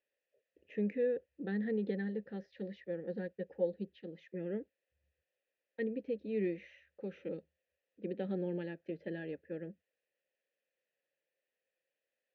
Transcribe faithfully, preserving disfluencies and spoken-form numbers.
Çünkü ben, hani, genelde kas çalışmıyorum. Özellikle kol hiç çalışmıyorum. Hani, bir tek yürüyüş, koşu gibi daha normal aktiviteler yapıyorum.